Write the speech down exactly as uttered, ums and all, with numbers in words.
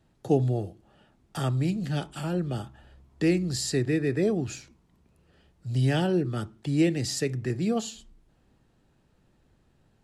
como a minha alma ten sede de Deus, mi alma tiene sed de Dios.